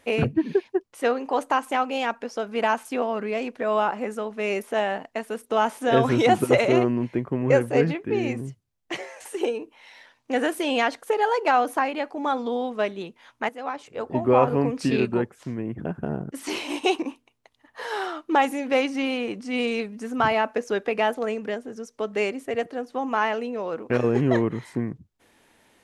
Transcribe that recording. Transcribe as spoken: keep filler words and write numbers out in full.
E se eu encostasse em alguém, a pessoa virasse ouro, e aí pra eu ah, resolver essa, essa situação Essa ia situação ser, não tem como ia ser reverter, né? difícil. Sim. Mas assim, acho que seria legal, eu sairia com uma luva ali. Mas eu acho, eu Igual a concordo vampira do contigo. X-Men. Sim. Mas em vez de, de desmaiar a pessoa e pegar as lembranças dos poderes, seria transformar ela em ouro. Ela em ouro, sim.